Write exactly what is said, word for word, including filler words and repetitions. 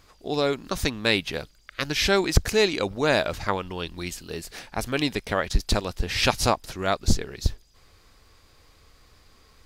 although nothing major, and the show is clearly aware of how annoying Weasel is, as many of the characters tell her to shut up throughout the series.